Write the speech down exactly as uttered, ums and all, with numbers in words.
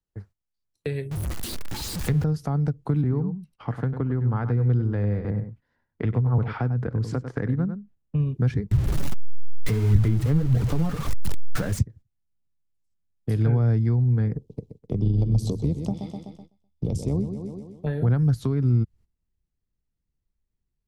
إيه. انت يا اسطى عندك كل يوم، حرفيا كل يوم ما عدا يوم ال- الجمعة والحد او السبت تقريبا. مم. ماشي. إيه، بيتعمل مؤتمر في اسيا، اللي حلو. هو يوم آه، لما السوق بيفتح الاسيوي، أيوه. ولما السوق